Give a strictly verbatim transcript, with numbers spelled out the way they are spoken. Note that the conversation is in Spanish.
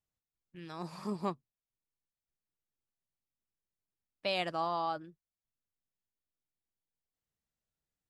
No, perdón.